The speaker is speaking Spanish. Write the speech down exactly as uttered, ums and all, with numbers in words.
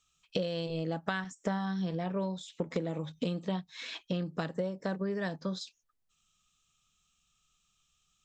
eh, la pasta, el arroz, porque el arroz entra en parte de carbohidratos.